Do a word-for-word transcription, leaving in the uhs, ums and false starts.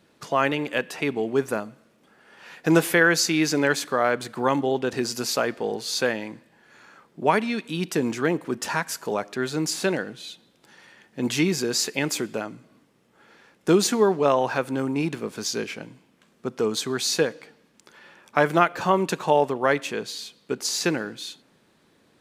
reclining at table with them. And the Pharisees and their scribes grumbled at his disciples, saying, "Why do you eat and drink with tax collectors and sinners?" And Jesus answered them, "Those who are well have no need of a physician, but those who are sick. I have not come to call the righteous, but sinners."